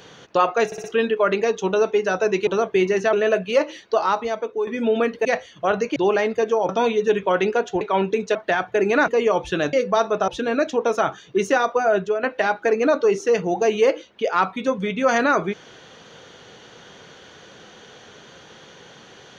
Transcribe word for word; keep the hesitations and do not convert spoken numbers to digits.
तो आपका screen recording का छोटा सा पेज आता है, देखिए छोटा सा पेज ऐसे चलने लग गई है। तो आप यहाँ पे कोई भी मूवमेंट करके और देखिए दो लाइन का जो होता है, ये जो रिकॉर्डिंग का छोटे काउंटिंग जब टैप करेंगे ना, ये ऑप्शन है। एक बात बता, ऑप्शन है ना छोटा सा, इसे आप जो है ना टैप करेंगे ना, तो इससे होगा ये कि आपकी जो वीडियो है ना